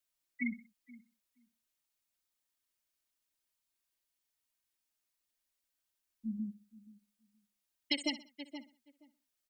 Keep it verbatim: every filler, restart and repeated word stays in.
Ujú. Sí, sí, sí, sí.